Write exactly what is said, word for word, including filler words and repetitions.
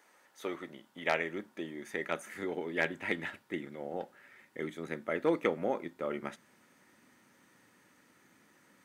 そういうふうにいられるっていう生活をやりたいなっていうのをうちの先輩と今日も言っておりました。